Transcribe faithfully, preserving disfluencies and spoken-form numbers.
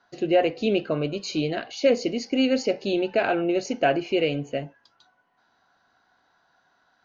studiare chimica o medicina, scelse di iscriversi a chimica all'Università di Firenze.